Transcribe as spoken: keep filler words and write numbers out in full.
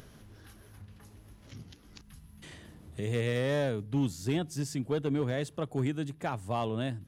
É, duzentos e cinquenta mil reais para corrida de cavalo, né?